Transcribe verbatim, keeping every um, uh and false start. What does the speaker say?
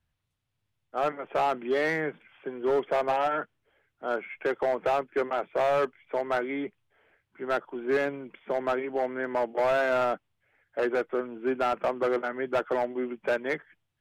Ah, je me sens bien. C'est une grosse honneur. Euh, je suis très contente que ma soeur, puis son mari, puis ma cousine, puis son mari vont venir me voir, euh, être autorisés dans le temple de renommée de la Colombie-Britannique.